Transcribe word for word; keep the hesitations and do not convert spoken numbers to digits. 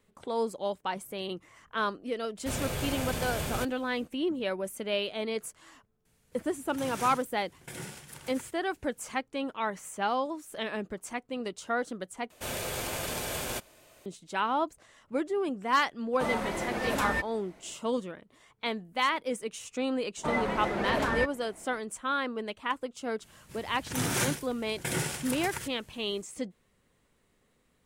close off by saying, um, you know, just repeating what the, the underlying theme here was today. And it's, this is something that Barbara said, instead of protecting ourselves and, and protecting the church and protecting jobs, we're doing that more than protecting our own children. And that is extremely, extremely problematic. There was a certain time when the Catholic Church would actually implement smear campaigns to